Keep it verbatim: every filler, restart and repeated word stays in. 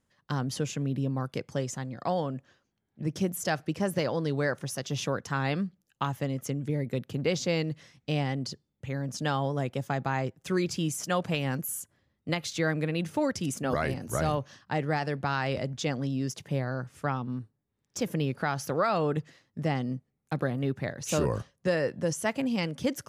um, social media marketplace on your own. The kids stuff, because they only wear it for such a short time, often it's in very good condition, and parents know, like, if I buy three T snow pants, next year I'm going to need four T snow right, pants. Right. So I'd rather buy a gently used pair from Tiffany across the road than a brand new pair. So sure. the the secondhand kids